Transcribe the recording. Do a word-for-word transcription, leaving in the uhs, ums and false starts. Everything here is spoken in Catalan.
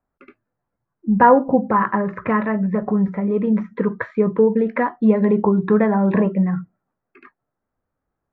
Va ocupar els càrrecs de conseller d'Instrucció Pública i Agricultura del Regne.